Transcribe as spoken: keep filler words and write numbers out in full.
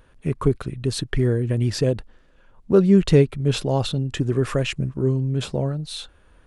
It quickly disappeared, and he said, "Will you take Miss Lawson to the refreshment room, Miss Lawrence?"